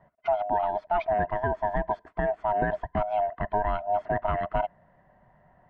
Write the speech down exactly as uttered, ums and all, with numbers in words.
Чуть более успешным оказался запуск станции Марс один, которая, несмотря на